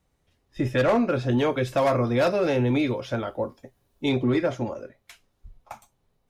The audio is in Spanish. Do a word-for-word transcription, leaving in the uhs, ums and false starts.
Cicerón reseñó que estaba rodeado de enemigos en la corte, incluida su madre.